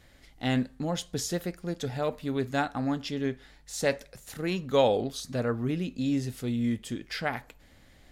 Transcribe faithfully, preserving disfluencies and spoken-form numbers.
And more specifically, to help you with that, I want you to set three goals that are really easy for you to track.